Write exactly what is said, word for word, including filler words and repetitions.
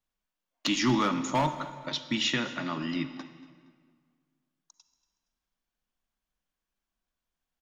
Qui juga amb foc es pixa en el llit.